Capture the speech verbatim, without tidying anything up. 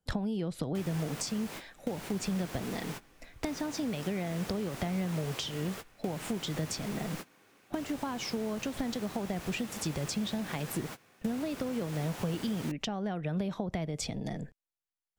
同意有所谓的母亲或父亲的本能，但相信每个人都有担任母职或父职的潜能。换句话说，就算这个后代不是自己的亲生孩子，人类都有能回应与照料人类后代的潜能。